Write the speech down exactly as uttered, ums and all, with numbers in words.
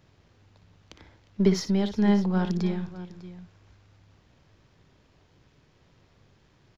бессмертная гвардия